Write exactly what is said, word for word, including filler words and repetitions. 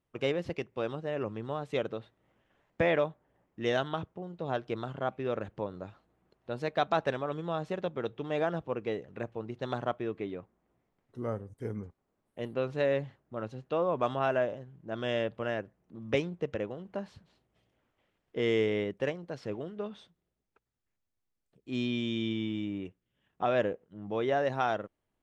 Porque hay veces que podemos tener los mismos aciertos, pero le dan más puntos al que más rápido responda. Entonces, capaz tenemos los mismos aciertos, pero tú me ganas porque respondiste más rápido que yo. Claro, entiendo. Entonces, bueno, eso es todo. Vamos a la, dame poner veinte preguntas, eh, treinta segundos. Y, a ver, voy a dejar